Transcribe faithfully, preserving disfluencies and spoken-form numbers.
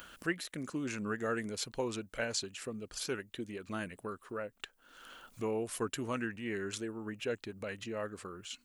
Freke's conclusion regarding the supposed passage from the Pacific to the Atlantic were correct, though for two hundred years they were rejected by geographers.